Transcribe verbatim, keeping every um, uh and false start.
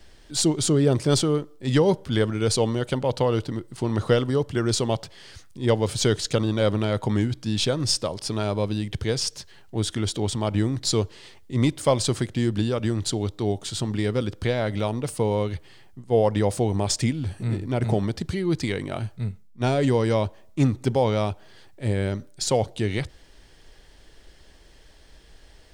Så, så egentligen så, jag upplevde det som, jag kan bara ta det utifrån mig själv, jag upplevde det som att jag var försökskanin även när jag kom ut i tjänst, alltså när jag var vigd präst och skulle stå som adjunkt. Så i mitt fall så fick det ju bli adjunktsåret då också, som blev väldigt präglande för vad jag formas till mm. när det kommer till prioriteringar. Mm. När gör jag inte bara eh, saker rätt,